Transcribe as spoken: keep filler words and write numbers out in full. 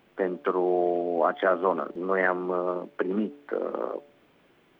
pentru acea zonă. Noi am primit